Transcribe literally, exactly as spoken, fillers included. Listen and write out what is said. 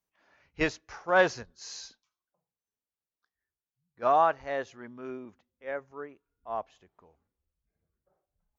His presence. God has removed every obstacle.